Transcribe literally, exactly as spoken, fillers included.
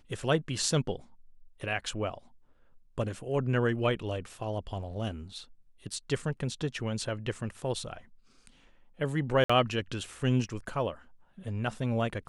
If light be simple, it acts well, but if ordinary white light fall upon a lens, its different constituents have different foci. Every bright object is fringed with color, and nothing like a